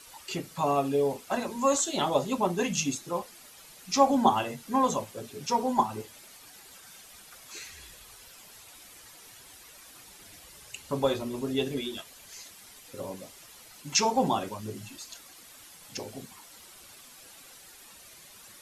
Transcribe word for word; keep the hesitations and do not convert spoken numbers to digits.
Che palle, oh. Posso dire una cosa, io quando registro gioco male, non lo so perché, gioco male. Poi sono pure dietro Vigna, però vabbè. Gioco male quando registro, gioco male.